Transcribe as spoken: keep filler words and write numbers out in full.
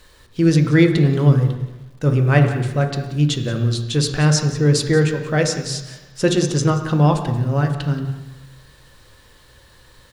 He was aggrieved and annoyed, though he might have reflected that each of them was just passing through a spiritual crisis, such as does not come often in a lifetime.